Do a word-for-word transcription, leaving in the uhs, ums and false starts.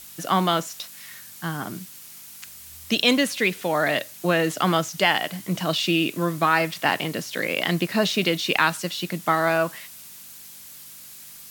It's almost, um, the industry for it was almost dead until she revived that industry. And because she did, she asked if she could borrow